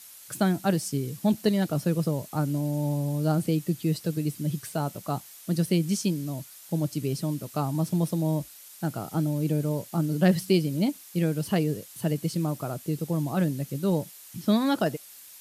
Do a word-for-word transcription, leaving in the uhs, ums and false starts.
くさんあるし、本当になんかそれこそ、あのー、男性育休取得率の低さとか、女性自身のこうモチベーションとか、まあ、そもそもなんかあのいろいろあのライフステージにねいろいろ左右されてしまうからっていうところもあるんだけど、その中で